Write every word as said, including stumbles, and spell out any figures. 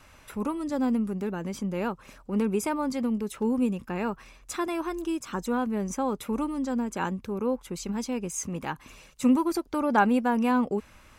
졸음운전하는 분들 많으신데요. 오늘 미세먼지 농도 좋음이니까요. 차내 환기 자주 하면서 졸음운전하지 않도록 조심하셔야겠습니다. 중부고속도로 남이 방향